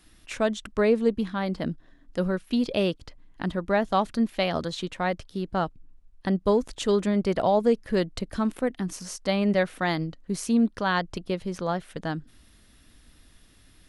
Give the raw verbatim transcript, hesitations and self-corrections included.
trudged bravely behind him, though her feet ached and her breath often failed as she tried to keep up. And both children did all they could to comfort and sustain their friend, who seemed glad to give his life for them.